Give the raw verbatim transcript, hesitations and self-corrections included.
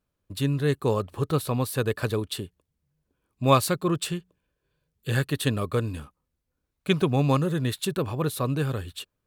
ଜିନ୍‌ରେ ଏକ ଅଦ୍ଭୁତ ସମସ୍ୟା ଦେଖାଯାଉଛି। ମୁଁ ଆଶା କରୁଛି ଏହା କିଛି ନଗଣ୍ୟ, କିନ୍ତୁ ମୋ ମନରେ ନିଶ୍ଚିତ ଭାବରେ ସନ୍ଦେହ ରହିଛି।